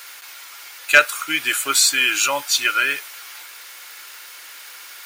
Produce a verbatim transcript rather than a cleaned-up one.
quatre rue des Fossés Jean Thiré,